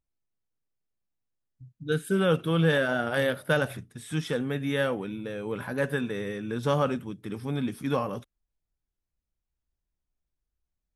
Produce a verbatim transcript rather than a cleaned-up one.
بس تقدر تقول هي هي اختلفت السوشيال ميديا وال- والحاجات اللي اللي ظهرت والتليفون اللي في ايده على